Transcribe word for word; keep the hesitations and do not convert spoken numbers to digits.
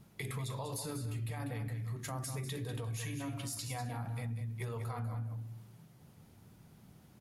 It was also Bucanic who translated the Doctrina Christiana in Ilocano.